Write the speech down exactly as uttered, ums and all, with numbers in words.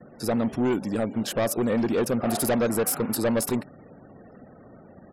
zusammen am Pool, die hatten Spaß ohne Ende, die Eltern haben sich zusammen da gesetzt, konnten zusammen was trinken.